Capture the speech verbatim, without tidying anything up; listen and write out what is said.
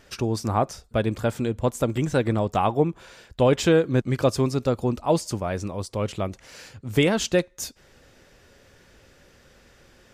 gestoßen hat. Bei dem Treffen in Potsdam ging es ja genau darum, Deutsche mit Migrationshintergrund auszuweisen aus Deutschland. Wer steckt